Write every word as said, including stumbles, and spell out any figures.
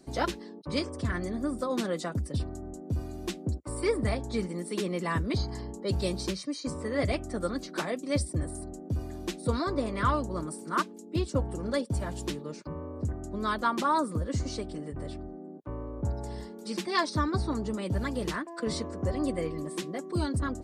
yapacak, cilt kendini hızla onaracaktır. Siz de cildinizi yenilenmiş ve gençleşmiş hissederek tadını çıkarabilirsiniz. Somon D N A uygulamasına birçok durumda ihtiyaç duyulur. Bunlardan bazıları şu şekildedir. Ciltte yaşlanma sonucu meydana gelen kırışıklıkların giderilmesinde bu yöntem